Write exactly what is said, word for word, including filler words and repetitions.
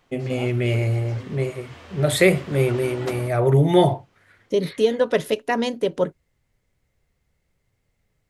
me, me- me- no sé, me, me, me abrumó. Te entiendo perfectamente porque